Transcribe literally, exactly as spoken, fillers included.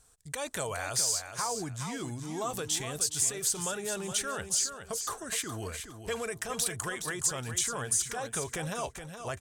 Geico asks, how would you love a chance to save some money on insurance? Of course you would. And when it comes to great rates on insurance, Geico can help. Like